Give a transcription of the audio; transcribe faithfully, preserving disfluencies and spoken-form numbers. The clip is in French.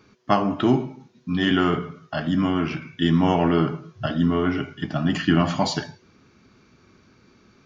Paroutot, né le à Limoges et mort le à Limoges, est un écrivain français.